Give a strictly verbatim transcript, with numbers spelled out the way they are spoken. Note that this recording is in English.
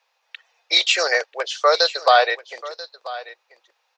Each unit was further divided into